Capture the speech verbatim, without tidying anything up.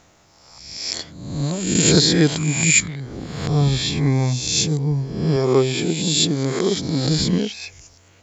следующую а всему всего я боюсь очень сильно просто до смерти